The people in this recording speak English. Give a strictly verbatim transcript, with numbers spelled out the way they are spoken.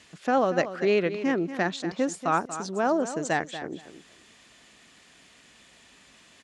The fellow that created him fashioned his thoughts as well as his actions.